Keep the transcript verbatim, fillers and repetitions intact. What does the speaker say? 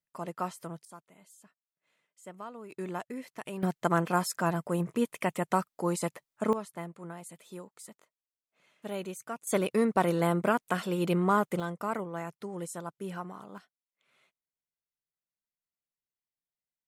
joka oli kastunut sateessa. Se valui yllä yhtä inhottavan raskaana kuin pitkät ja takkuiset, ruosteenpunaiset hiukset. Freydis katseli ympärilleen Brattahlidin Maltilan karulla ja tuulisella pihamaalla.